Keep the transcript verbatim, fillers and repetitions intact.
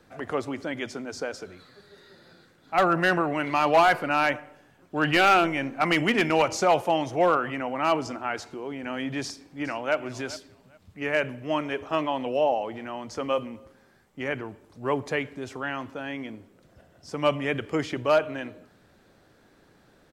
because we think it's a necessity. I remember when my wife and I were young, and I mean, we didn't know what cell phones were, you know, when I was in high school. You know, you just, you know, that was just, you had one that hung on the wall, you know, and some of them, you had to rotate this round thing, and some of them you had to push a button, and